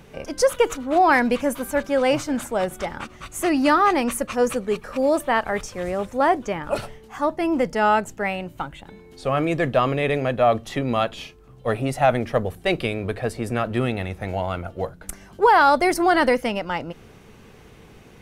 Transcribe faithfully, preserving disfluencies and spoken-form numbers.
It just gets warm because the circulation slows down. So yawning supposedly cools that arterial blood down, helping the dog's brain function. So I'm either dominating my dog too much, or he's having trouble thinking because he's not doing anything while I'm at work. Well, there's one other thing it might mean.